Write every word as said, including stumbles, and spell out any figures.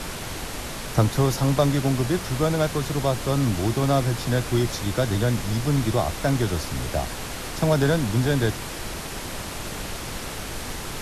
당초 상반기 공급이 불가능할 것으로 봤던 모더나 백신의 도입 시기가 내년 이 분기로 앞당겨졌습니다. 청와대는 문재인 대통령